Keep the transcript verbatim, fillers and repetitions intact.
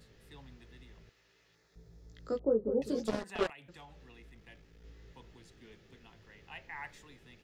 filming the video. Какой звук? Turns out I don't really think that book was good, but not great. I actually think